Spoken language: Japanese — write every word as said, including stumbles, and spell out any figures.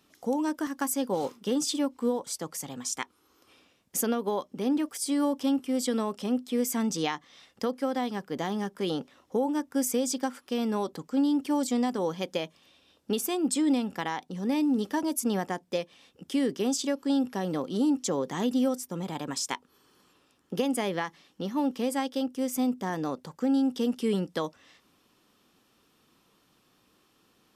工学博士号原子力を取得されました。その後、電力中央研究所の研究参事や東京大学大学院法学政治学系の特任教授などを経て、にせんじゅうねんからよねんにかげつにわたって旧原子力委員会の委員長代理を務められました。現在は日本経済研究センターの特任研究員と